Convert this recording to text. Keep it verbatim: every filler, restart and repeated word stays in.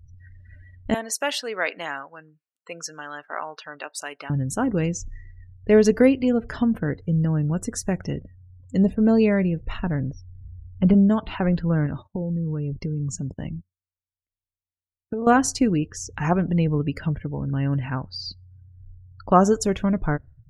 And especially right now, when things in my life are all turned upside down and sideways, there is a great deal of comfort in knowing what's expected, in the familiarity of patterns, and in not having to learn a whole new way of doing something. For the last two weeks, I haven't been able to be comfortable in my own house. Closets are torn apart,